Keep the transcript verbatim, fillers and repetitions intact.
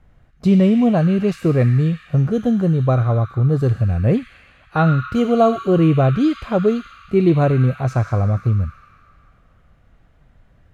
दिनै मोनानि रेस्टुरेन्टनि होंगो-दोंगोनि बारहावाखौ नोजोर होनानै, आं टेबोलाव ओरैबादि थाबै देलिभारिनि आसा खालामाखैमोन।